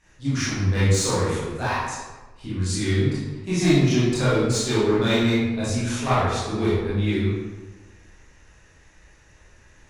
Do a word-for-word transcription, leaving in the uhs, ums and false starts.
"You should be made sorry for that," he resumed, his injured tone still remaining as he flourished the whip anew.